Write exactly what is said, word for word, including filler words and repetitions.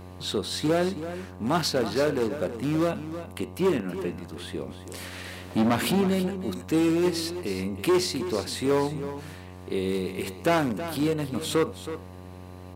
social más allá de la educativa que tiene nuestra institución. Imaginen ustedes en qué situación eh, están quienes nosotros